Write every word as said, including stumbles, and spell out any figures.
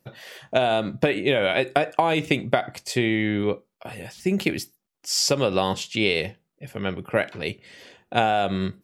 Um, but, you know, I, I, I think back to, I think it was summer last year, if I remember correctly. Um,